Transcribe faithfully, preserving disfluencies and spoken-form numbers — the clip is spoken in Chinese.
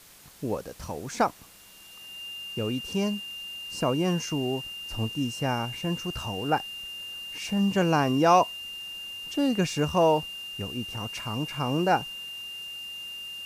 我的头上。有一天，小鼹鼠从地下伸出头来，伸着懒腰。这个时候，有一条长长的